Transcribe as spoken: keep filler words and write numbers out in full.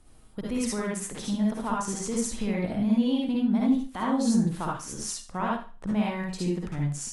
With these words, the king of the foxes disappeared, and in the evening many thousand foxes brought the mare to the prince.